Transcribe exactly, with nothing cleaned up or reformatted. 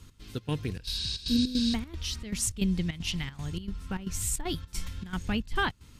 the bumpiness. You match their skin dimensionality by sight, not by touch.